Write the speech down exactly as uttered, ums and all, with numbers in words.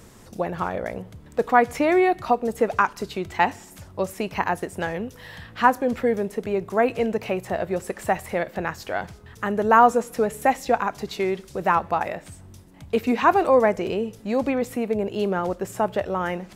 when hiring. The Criteria Cognitive Aptitude Test, or C CAT as it's known, has been proven to be a great indicator of your success here at Finastra and allows us to assess your aptitude without bias. If you haven't already, you'll be receiving an email with the subject line